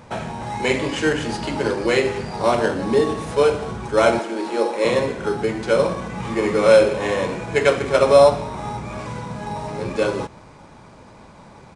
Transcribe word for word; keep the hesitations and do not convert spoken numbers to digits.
Making sure she's keeping her weight on her mid-foot, driving through the heel and her big toe. She's going to go ahead and pick up the kettlebell and deadlift.